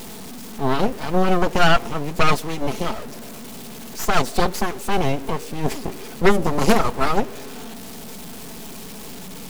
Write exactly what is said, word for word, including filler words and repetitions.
Alright? I don't want to look at how you guys read Mahib. Besides, jokes aren't funny if you read the Mahib, right?